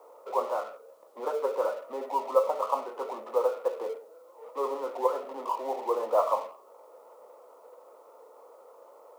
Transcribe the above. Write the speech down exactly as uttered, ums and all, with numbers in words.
kontaan ñu respecté la mais góor bu la fas a xam te tekkul du la respecté loolu bu ñu ko waxee bu ñu ko waxul wala ngaa xam